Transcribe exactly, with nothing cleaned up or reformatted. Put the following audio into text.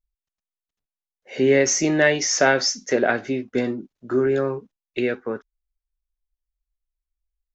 Air Sinai serves Tel Aviv Ben Gurion Airport.